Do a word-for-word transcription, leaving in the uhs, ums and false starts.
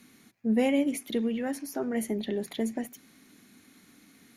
Vere distribuyó a sus hombres entre los tres bastiones.